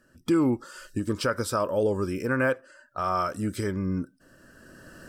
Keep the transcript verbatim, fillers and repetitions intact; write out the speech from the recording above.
do, you can check us out all over the internet. Uh, you can